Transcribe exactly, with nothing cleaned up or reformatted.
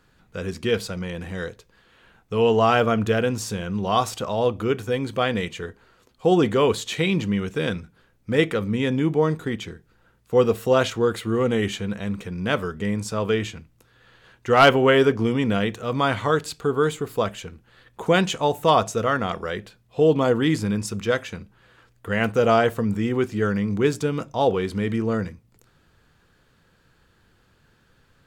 that his gifts I may inherit. Though alive I'm dead in sin, lost to all good things by nature. Holy Ghost, change me within, make of me a newborn creature. For the flesh works ruination, and can never gain salvation. Drive away the gloomy night of my heart's perverse reflection. Quench all thoughts that are not right. Hold my reason in subjection. Grant that I from thee with yearning wisdom always may be learning.